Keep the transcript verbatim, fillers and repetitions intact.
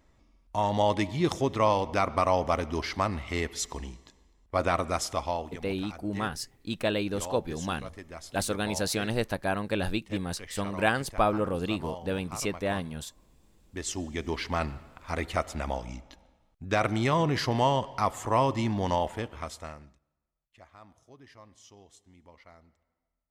آمادگی خود را در برابر دشمن حفظ کنید. T I Q más y Caleidoscopio Humano. Las organizaciones destacaron que las víctimas son Grans Pablo Rodrigo, de veintisiete años. به سوی دشمن حرکت نمایید. در میان شما افرادی منافق هستند که هم خودشان سست می باشند